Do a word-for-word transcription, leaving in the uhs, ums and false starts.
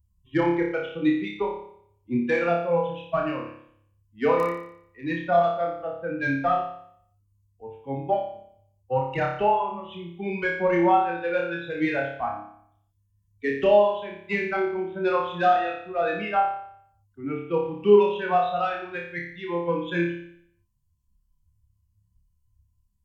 guión que personifico, integra a todos los españoles. Y hoy, en esta hora tan trascendental, os convoco, porque a todos nos incumbe por igual el deber de servir a España. Que todos entiendan con generosidad y altura de mira que nuestro futuro se basará en un efectivo consenso